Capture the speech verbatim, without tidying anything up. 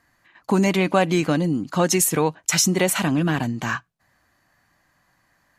고네릴과 리건은 거짓으로 자신들의 사랑을 말한다.